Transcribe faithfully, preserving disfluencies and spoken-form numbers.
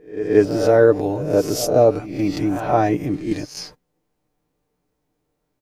It is desirable that the stub maintain high impedance.